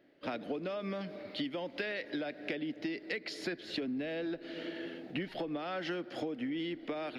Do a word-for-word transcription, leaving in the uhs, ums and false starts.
Agronome qui vantait la qualité exceptionnelle du fromage produit par